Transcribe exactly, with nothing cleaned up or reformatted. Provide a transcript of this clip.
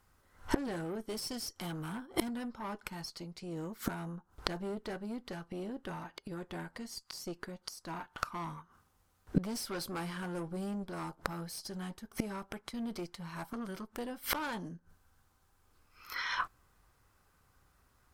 Hello, this is Emma, and I'm podcasting to you from w w w dot your darkest secrets dot com. This was my Halloween blog post, and I took the opportunity to have a little bit of fun.